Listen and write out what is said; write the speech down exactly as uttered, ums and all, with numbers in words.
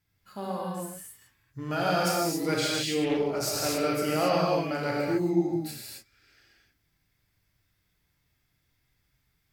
خواست. مست گشتی و از خلوتیان ملکوت